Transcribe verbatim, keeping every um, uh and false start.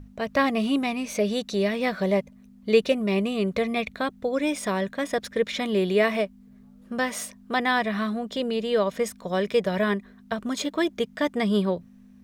पता नहीं मैंने सही किया या गलत, लेकिन मैंने इंटरनेट का पूरे साल का सब्सक्रिप्शन ले लिया है। बस मना रहा हूँ कि मेरी ऑफ़िस कॉल के दौरान अब मुझे कोई दिक्कत नहीं हो।